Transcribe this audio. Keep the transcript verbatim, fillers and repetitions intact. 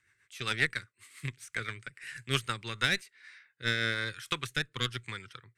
человека, скажем так, нужно обладать, чтобы стать проект-менеджером.